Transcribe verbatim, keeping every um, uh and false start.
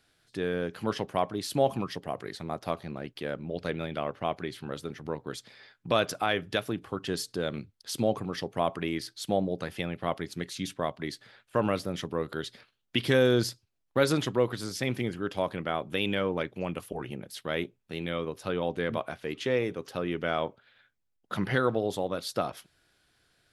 uh, commercial properties, small commercial properties. I'm not talking like uh, multi-million dollar properties from residential brokers, but I've definitely purchased um, small commercial properties, small multifamily properties, mixed use properties from residential brokers, because residential brokers is the same thing as we were talking about. They know like one to four units, right? They know, they'll tell you all day about F H A. They'll tell you about comparables, all that stuff.